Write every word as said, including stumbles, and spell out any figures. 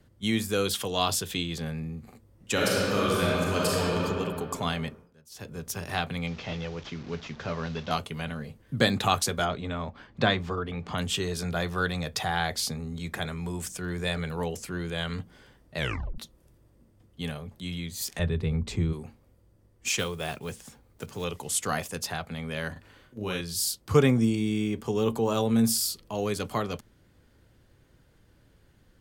use those philosophies and juxtapose them with what's going on, the political climate that's that's happening in Kenya, what you what you cover in the documentary. Ben talks about, you know, diverting punches and diverting attacks, and you kind of move through them and roll through them, and you know, you use editing to show that with the political strife that's happening there. Was putting the political elements always a part of the